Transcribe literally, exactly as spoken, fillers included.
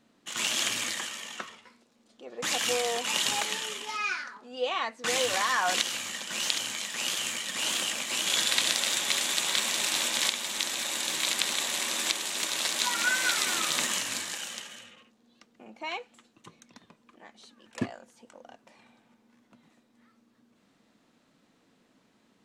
Give it a couple. Yeah, it's very loud. Okay, that should be good. Let's take a look.